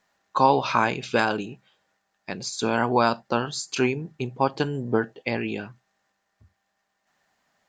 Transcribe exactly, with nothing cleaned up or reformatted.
Kowhai Valley and Shearwater Stream important bird area.